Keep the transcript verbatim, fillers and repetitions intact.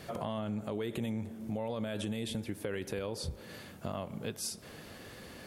on awakening moral imagination through fairy tales. Um, it's